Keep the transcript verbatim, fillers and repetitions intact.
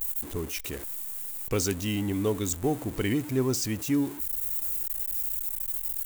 точки. Позади и немного сбоку приветливо светил